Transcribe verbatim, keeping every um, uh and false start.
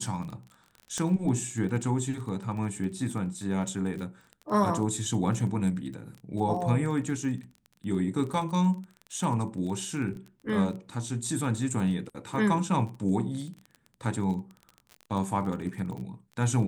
长的。生物学的周期和他们学计算机啊之类的啊周期是完全不能比的。我朋友就是有一个刚刚上了博士，呃，他是计算机专业的，他刚上博一，他就呃发表了一篇论文，但是